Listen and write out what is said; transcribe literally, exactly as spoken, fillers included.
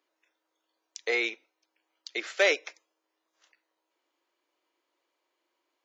a a fake